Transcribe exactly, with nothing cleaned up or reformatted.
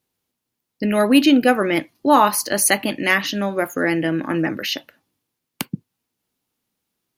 The Norwegian government lost a second national referendum on membership.